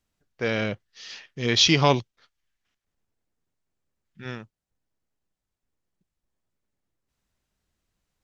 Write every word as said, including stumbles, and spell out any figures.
آه، آه، شي هالك. مم.